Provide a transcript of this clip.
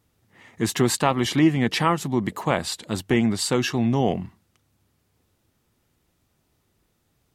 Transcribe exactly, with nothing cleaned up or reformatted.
is to establish leaving a charitable bequest as being the social norm.